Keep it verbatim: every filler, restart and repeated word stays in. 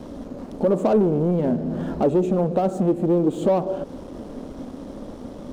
Quando eu falo em linha, a gente não está se referindo só